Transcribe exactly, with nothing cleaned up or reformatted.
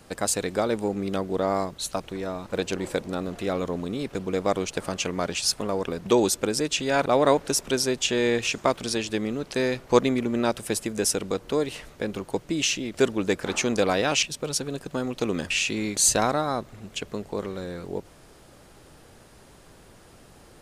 Pe Case Regale vom inaugura statuia regelui Ferdinand I al României pe bulevardul Ștefan cel Mare și Sfânt la orele douăsprezece, iar la ora optsprezece și patruzeci de minute pornim iluminatul festiv de sărbători pentru copii și târgul de Crăciun de la Iași și sperăm să vină cât mai multă lume. Și seara, începând cu orele opt